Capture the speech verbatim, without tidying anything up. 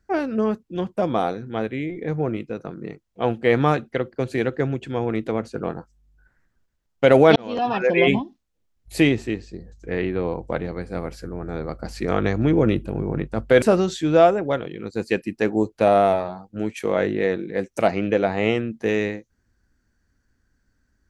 Ah, no, no está mal. Madrid es bonita también. Aunque es más, creo que considero que es mucho más bonita Barcelona. Pero ¿Ya has bueno, ido a Barcelona? Madrid, sí, sí, sí. He ido varias veces a Barcelona de vacaciones. Muy bonita, muy bonita. Pero esas dos ciudades, bueno, yo no sé si a ti te gusta mucho ahí el, el trajín de la gente.